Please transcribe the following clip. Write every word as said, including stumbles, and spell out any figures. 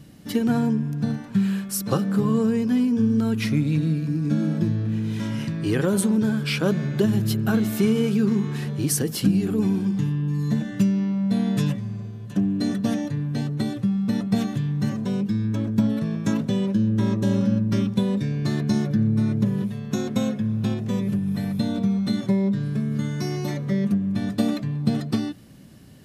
Нам спокойной ночи, и разум наш отдать Орфею и сатиру.